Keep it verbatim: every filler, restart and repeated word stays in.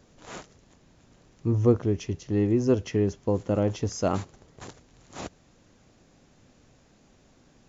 выключи телевизор через полтора часа